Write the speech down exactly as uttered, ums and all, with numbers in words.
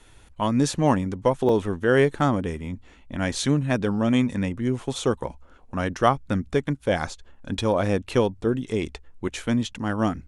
On this morning the buffaloes were very accommodating, and I soon had them running in a beautiful circle, when I dropped them thick and fast until I had killed thirty-eight, which finished my run.